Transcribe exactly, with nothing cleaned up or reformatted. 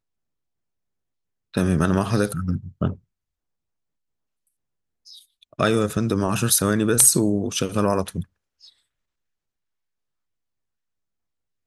تمام، انا مع حضرتك. ايوه يا فندم، عشر ثواني بس وشغله على طول.